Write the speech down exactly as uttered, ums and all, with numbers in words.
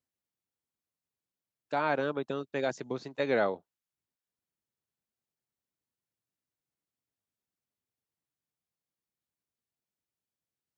Caramba, então pegasse bolsa integral.